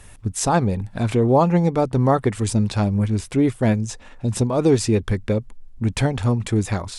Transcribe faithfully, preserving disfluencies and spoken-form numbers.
But Simon, after wandering about the market for some time with his three friends and some others he had picked up, returned home to his house.